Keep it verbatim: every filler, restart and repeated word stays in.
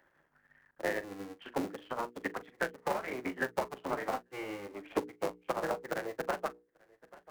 Eh, siccome che sono tutti poi fuori, i vigili del fuoco sono arrivati subito, sono arrivati veramente presto.